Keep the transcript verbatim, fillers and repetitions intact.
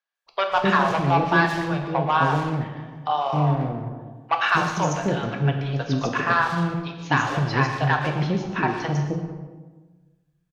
ต้นมะพร้าวรอบๆบ้านด้วยเพราะว่าเอ่อมะพร้าวสดอะเนอะมันมันดีกับสุขภาพหญิงสาวอย่างฉันจะทำให้ผิวพรรณฉัน